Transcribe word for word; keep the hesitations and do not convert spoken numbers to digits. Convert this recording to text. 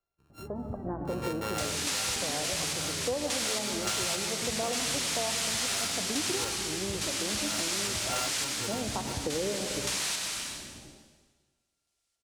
Na fanbase deve todas as regulamentos, e aí você bola uma resposta, uma resposta bem criativa, bem bonita, bem impactante.